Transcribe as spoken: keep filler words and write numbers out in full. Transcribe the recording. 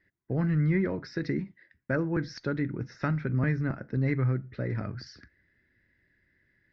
Born in New York City, Bellwood studied with Sanford Meisner at the Neighborhood Playhouse.